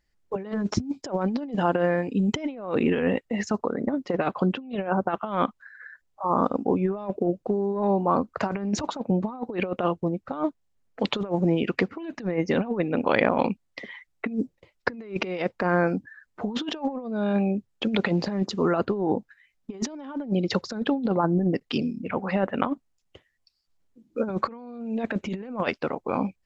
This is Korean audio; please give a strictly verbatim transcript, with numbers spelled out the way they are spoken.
원래는 진짜 완전히 다른 인테리어 일을 했었거든요. 제가 건축 일을 하다가 아, 뭐 유학 오고 막 다른 석사 공부하고 이러다 보니까 어쩌다 보니 이렇게 프로젝트 매니징을 하고 있는 거예요. 근, 근데 이게 약간 보수적으로는 좀 더 괜찮을지 몰라도 예전에 하던 일이 적성에 조금 더 맞는 느낌이라고 해야 되나? 어, 그런 약간 딜레마가 있더라고요.